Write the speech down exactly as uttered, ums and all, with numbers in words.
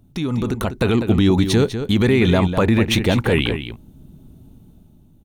ൊൻപത് കട്ടകൾ ഉപയോഗിച്ച് ഇവരെയെല്ലാം പരിരക്ഷിക്കാൻ കഴിയും.